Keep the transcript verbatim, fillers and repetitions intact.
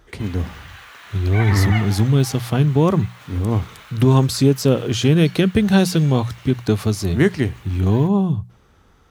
Kinder. Ja, im Sommer, Sommer ist ein fein warm. Ja. Du haben sie jetzt eine schöne Campingheizung gemacht, Birkdorfer See. Wirklich? Ja.